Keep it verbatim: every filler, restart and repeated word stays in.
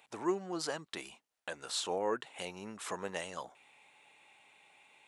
The room was empty, and the sword hanging from a nail.